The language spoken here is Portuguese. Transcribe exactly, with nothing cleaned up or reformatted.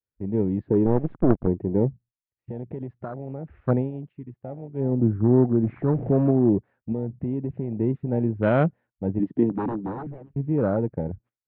Entendeu? Isso aí não é desculpa, entendeu? Sendo que eles estavam na frente, eles estavam ganhando o jogo, eles tinham como manter, defender e finalizar, mas eles perderam dois jogos de virada, cara.